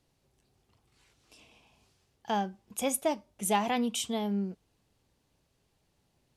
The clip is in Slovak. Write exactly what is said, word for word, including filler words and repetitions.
Cesta k zahraničnému